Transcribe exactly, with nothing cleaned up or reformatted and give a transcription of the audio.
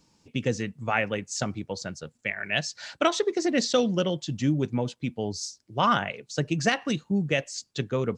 because it violates some people's sense of fairness, but also because it has so little to do with most people's lives. Like exactly who gets to go to